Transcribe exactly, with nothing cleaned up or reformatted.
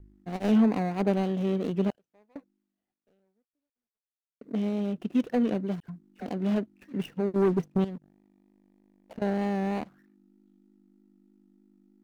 معاهم أو عضلة اللي هي ييجي لها إصابة آآ كتير أوي قبلها، يعني قبلها بشهور بسنين. ف